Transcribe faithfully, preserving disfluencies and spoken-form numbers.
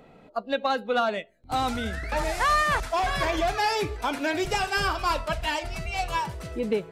अपने पास बुला ले। आमीन। नहीं, नहीं, हमने नहीं जाना, हमारे पास टाइम ही नहीं है। ये देख